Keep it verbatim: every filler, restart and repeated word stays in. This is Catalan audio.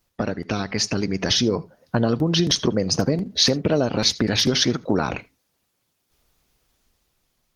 Per evitar aquesta limitació, en alguns instruments de vent s'empra la respiració circular.